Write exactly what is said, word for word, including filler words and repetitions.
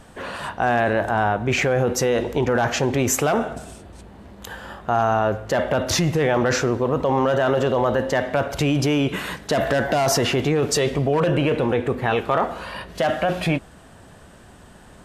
আর বিষয় হচ্ছে introduction to Islam. Chapter three থেকে আমরা শুরু করব। তোমরা জানো যে তোমাদের চ্যাপ্টার থ্রি যেই চ্যাপ্টারটা আছে সেটি হচ্ছে, একটু বোর্ডের দিকে তোমরা একটু খেয়াল করো। Chapter three